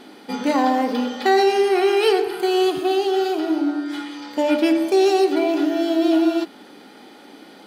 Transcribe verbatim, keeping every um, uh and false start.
प्यार करते हैं करते